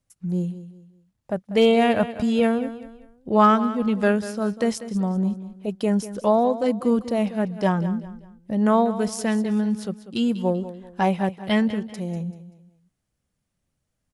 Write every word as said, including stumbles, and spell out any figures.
me. But there appeared one universal testimony against all the good I had done, and all the sentiments of evil I had entertained.